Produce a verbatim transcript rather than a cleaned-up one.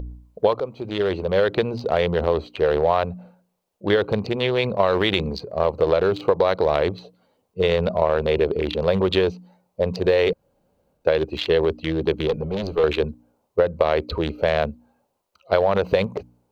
Welcome to the Eurasian Americans. I am your host, Jerry Wan. We are continuing our readings of the Letters for Black Lives in our native Asian languages, and today I'm excited to share with you the Vietnamese version read by Thuy Phan. I want to thank